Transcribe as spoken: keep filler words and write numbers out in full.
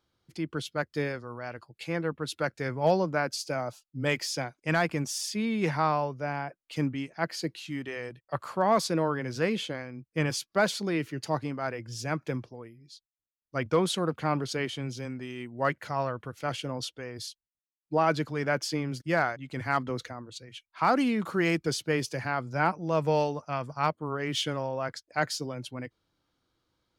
perspective or radical candor perspective, all of that stuff makes sense. And I can see how that can be executed across an organization. And especially if you're talking about exempt employees, like those sort of conversations in the white collar professional space, logically, that seems, yeah, you can have those conversations. How do you create the space to have that level of operational ex- excellence when it